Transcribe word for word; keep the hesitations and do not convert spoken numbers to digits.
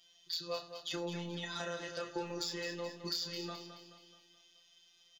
器表面に貼られたゴム製の薄い膜。